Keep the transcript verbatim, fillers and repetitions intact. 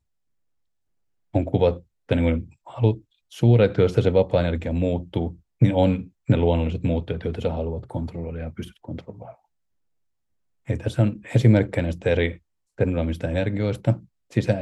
on kuvat, että niin kuin haluat suuret, joista se vapaa energia muuttuu, niin on ne luonnolliset muuttujat, joita sä haluat kontrolloida ja pystyt kontrolloimaan. Eli tässä on esimerkkejä näistä eri terminoimista energioista. Sisä